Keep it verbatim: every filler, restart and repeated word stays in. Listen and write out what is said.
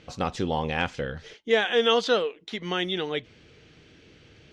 It's not too long after. Yeah, and also keep in mind, you know, like